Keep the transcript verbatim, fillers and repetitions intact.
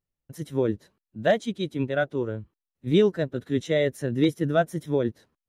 двадцать вольт. Датчики температуры. Вилка подключается двести двадцать вольт.